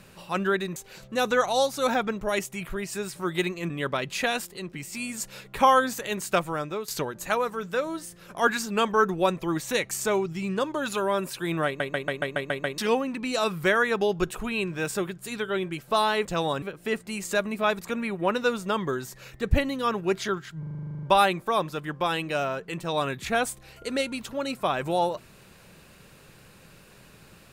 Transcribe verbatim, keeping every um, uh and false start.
hundred. And now there also have been price decreases for getting in nearby chests, N P Cs, cars, and stuff around those sorts. However, those are just numbered one through six, so the numbers are on screen right now. It's going to be a variable between this, so it's either going to be five, tell on fifty, seventy-five. It's going to be one of those numbers depending on which you're buying from. So if you're buying uh, intel on a chest, it may be twenty-five, while